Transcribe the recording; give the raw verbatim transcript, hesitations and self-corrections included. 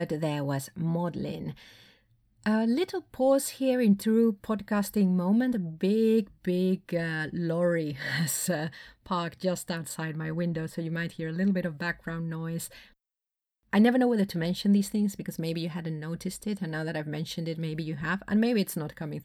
there was modeling. A little pause here in true podcasting moment. A big, big uh, lorry has uh, parked just outside my window, so you might hear a little bit of background noise. I never know whether to mention these things because maybe you hadn't noticed it, and now that I've mentioned it, maybe you have, and maybe it's not coming